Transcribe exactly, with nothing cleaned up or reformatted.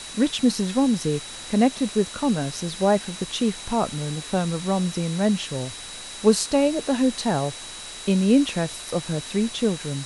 Rich Missus Romsey, connected with commerce as wife of the chief partner in the firm of Romsey and Renshaw, was staying at the hotel in the interests of her three children.